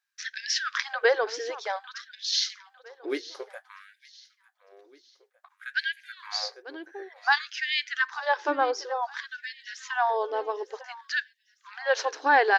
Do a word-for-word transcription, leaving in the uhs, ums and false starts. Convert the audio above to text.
Mais sur le prix Nobel, on disait qu'il y a un Autrichien. Oui, complètement. Bonne réponse. Bonne réponse. Marie Curie était la première femme à recevoir un prix Nobel, celle à en avoir remporté deux. En mille neuf cent trois, elle a